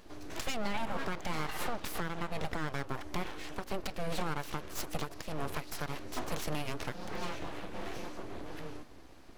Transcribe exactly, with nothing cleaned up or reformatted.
Kvinnor i Europa är fortfarande illegala aborter. Vad tänker du göra för att se till att kvinnor faktiskt har rätt till sin egen kropp?